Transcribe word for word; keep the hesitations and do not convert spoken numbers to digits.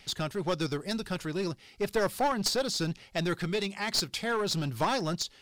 this country, whether they're in the country legally, if they're a foreign citizen and they're committing acts of terrorism and violence,